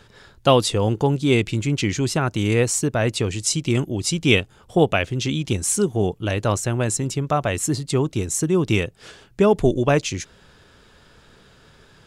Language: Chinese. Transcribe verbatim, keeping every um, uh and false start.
道琼工业平均指数下跌四百九十七点五七点，或 百分之一点四五， 来到 三万三千八百四十九点四六点。标普五百指数